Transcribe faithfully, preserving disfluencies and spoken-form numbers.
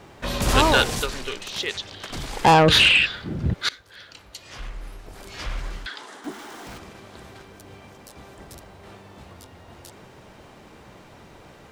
Oh. That doesn't do shit. Ouch.